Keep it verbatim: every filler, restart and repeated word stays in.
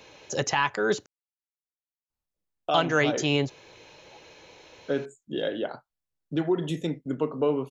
attackers, um, under eighteens. It's yeah, yeah. What did you think of the Book of Boba